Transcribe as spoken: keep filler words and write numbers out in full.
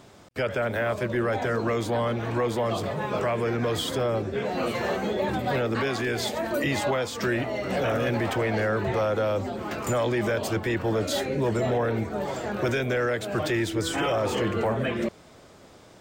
Cut that in half, it'd be right there at Roselawn. Roselawn's probably the most, uh, you know, the busiest east-west street uh, in between there. But, uh, you know, I'll leave that to the people that's a little bit more in, within their expertise with uh, street department.